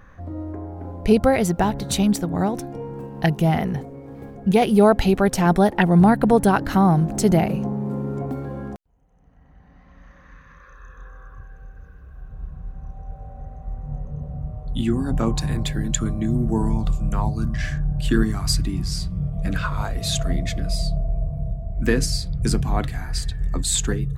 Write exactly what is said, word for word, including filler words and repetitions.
Paper is about to change the world again. Get your paper tablet at remarkable dot com today. You're about to enter into a new world of knowledge, curiosities, and high strangeness. This is a podcast of straight